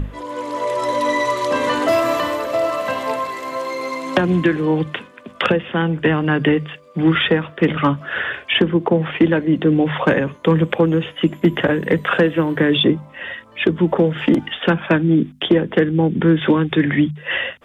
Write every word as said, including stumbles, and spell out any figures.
Dame de Lourdes, très sainte Bernadette, vous, chers pèlerins, je vous confie la vie de mon frère, dont le pronostic vital est très engagé. Je vous confie sa famille qui a tellement besoin de lui.